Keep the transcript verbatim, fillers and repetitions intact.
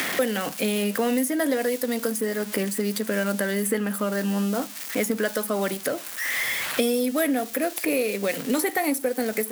Bueno, eh, como mencionas, la verdad yo también considero que el ceviche peruano tal vez es el mejor del mundo. Es mi plato favorito. Y eh, bueno, creo que, bueno, no soy tan experta en lo que es